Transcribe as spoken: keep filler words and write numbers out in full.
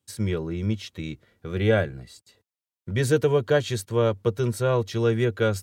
смелые мечты в реальность. Без этого качества потенциал человека